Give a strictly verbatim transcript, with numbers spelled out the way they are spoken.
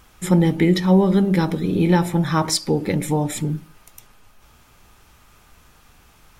Von der Bildhauerin Gabriela von Habsburg entworfen.